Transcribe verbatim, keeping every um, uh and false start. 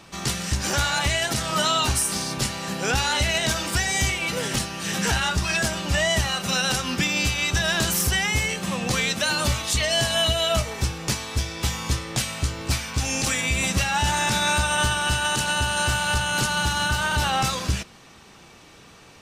I am lost, I am vain, I will never be the same without you, without